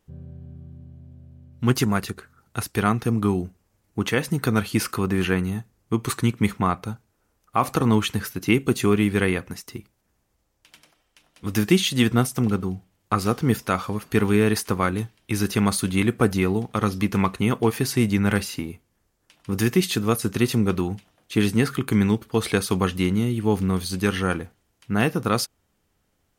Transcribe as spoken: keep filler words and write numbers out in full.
Математик, аспирант эм гэ у, участник анархистского движения, выпускник Мехмата, автор научных статей по теории вероятностей. В две тысячи девятнадцатом году Азата Мифтахова впервые арестовали и затем осудили по делу о разбитом окне офиса «Единой России». В две тысячи двадцать третьем году, через несколько минут после освобождения, его вновь задержали. На этот раз